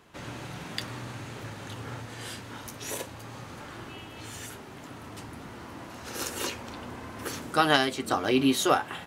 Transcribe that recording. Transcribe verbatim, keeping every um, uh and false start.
刚才去找了一粒蒜，